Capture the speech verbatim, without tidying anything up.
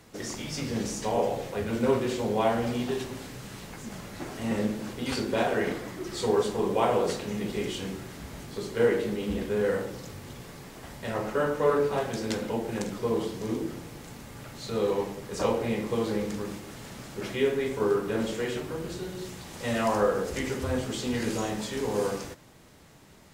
It's easy to install. Like there's no additional wiring needed. And we use a battery source for the wireless communication, so it's very convenient there. And our current prototype is in an open and closed loop. So it's opening and closing repeatedly for demonstration purposes. And our future plans for Senior Design two are